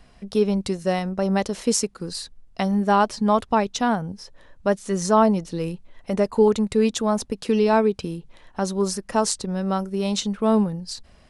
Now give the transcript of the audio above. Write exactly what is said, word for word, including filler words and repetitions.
given to them by Metaphysicus, and that not by chance, but designedly, and according to each one's peculiarity, as was the custom among the ancient Romans.